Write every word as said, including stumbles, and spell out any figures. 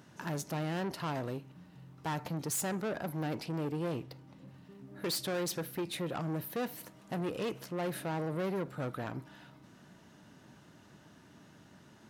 as Diane Tiley back in December of nineteen eighty-eight. Her stories were featured on the fifth and the eighth Life Rattle radio program.